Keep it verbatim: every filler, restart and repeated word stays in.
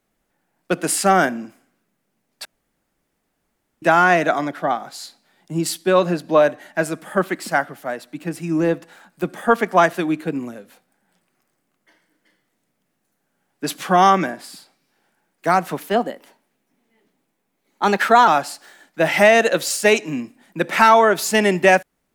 But the Son died on the cross, and he spilled his blood as the perfect sacrifice because he lived the perfect life that we couldn't live. This promise, God fulfilled it. On the cross, the head of Satan, the power of sin and death,